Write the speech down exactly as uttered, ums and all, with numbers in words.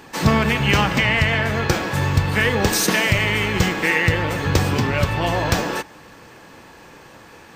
Put in your hair, they will stay here forever.